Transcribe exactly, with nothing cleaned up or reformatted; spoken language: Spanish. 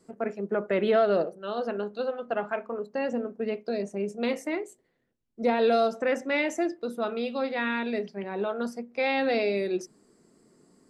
por ejemplo, periodos, ¿no? O sea, nosotros vamos a trabajar con ustedes en un proyecto de seis meses. Ya a los tres meses, pues su amigo ya les regaló no sé qué del